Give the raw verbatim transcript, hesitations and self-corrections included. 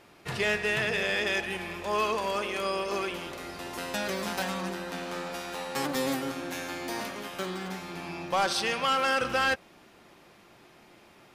Kederim oy oy, başım ağrır da